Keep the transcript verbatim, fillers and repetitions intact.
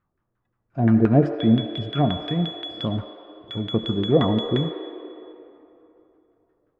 And the next pin is ground, see? So we'll go to the ground pin.